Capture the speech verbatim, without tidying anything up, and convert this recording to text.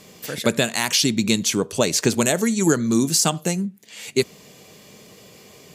For sure. But then actually begin to replace. Because whenever you remove something, if